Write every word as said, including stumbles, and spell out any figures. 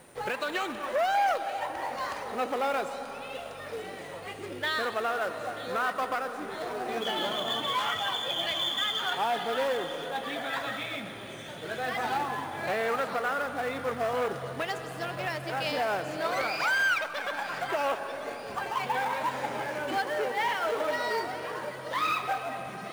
Retoñón. Unas palabras. Nada. Cero palabras. Nada paparazzi. Ah, después de... Eh, unas palabras ahí, por favor. Bueno, pues solo quiero decir Gracias. que no... Los videos.